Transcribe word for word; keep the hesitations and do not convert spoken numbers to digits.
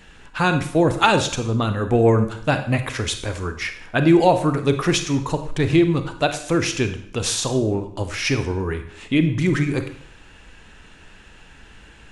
Hand forth as to the manner born that nectarous beverage, and you offered the crystal cup to him that thirsted the soul of chivalry in beauty.